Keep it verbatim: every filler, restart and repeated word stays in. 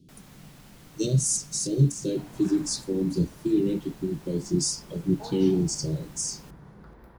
Thus, solid-state physics forms a theoretical basis of materials science.